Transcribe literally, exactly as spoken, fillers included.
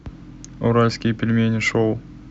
уральские пельмени шоу